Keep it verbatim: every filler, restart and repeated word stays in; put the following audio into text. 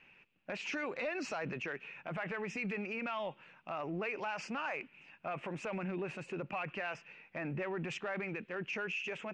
That's true inside the church. In fact, I received an email uh, late last night uh, from someone who listens to the podcast, and they were describing that their church just went